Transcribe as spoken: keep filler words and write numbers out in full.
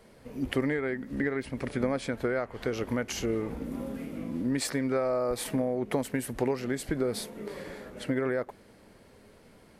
Turnira, igrali smo protiv domaćina, to je jako težak meč. Mislim da smo u tom smislu položili ispit, da smo igrali jako